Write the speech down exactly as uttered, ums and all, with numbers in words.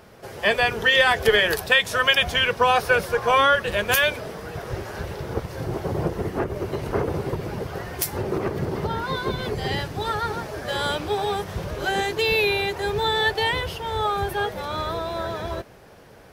And then reactivators. Takes her a minute or two to process the card, and then